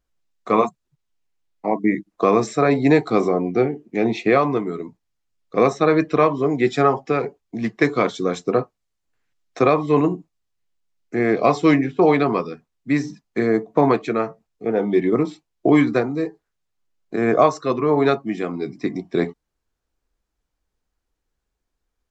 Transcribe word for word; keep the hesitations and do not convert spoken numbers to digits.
Galat Abi Galatasaray yine kazandı. Yani şeyi anlamıyorum. Galatasaray ve Trabzon geçen hafta ligde karşılaştılar. Trabzon'un e, as oyuncusu oynamadı. Biz e, kupa maçına önem veriyoruz. O yüzden de e, az kadroyu oynatmayacağım dedi teknik direktör.